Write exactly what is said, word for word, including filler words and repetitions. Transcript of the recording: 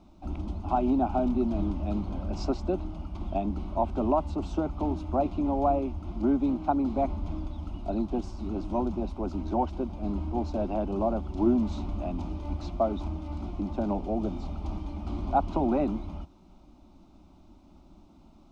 Hyena homed in and, and assisted, and after lots of circles, breaking away, moving, coming back, I think this, this wildebeest was exhausted and also had had a lot of wounds and exposed internal organs. Up till then,